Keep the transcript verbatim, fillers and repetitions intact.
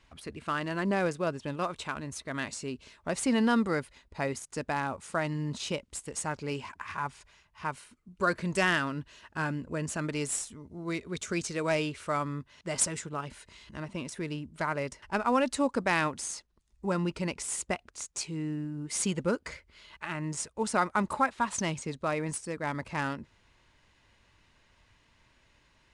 absolutely fine. And I know as well, there's been a lot of chat on Instagram actually, where I've seen a number of posts about friendships that sadly have have broken down um, when somebody is re- retreated away from their social life. And I think it's really valid. Um, I want to talk about when we can expect to see the book. And also, I'm, I'm quite fascinated by your Instagram account.